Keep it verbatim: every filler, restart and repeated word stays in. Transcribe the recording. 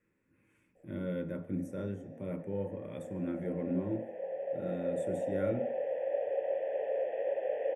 euh, d'apprentissage par rapport à son environnement euh, social.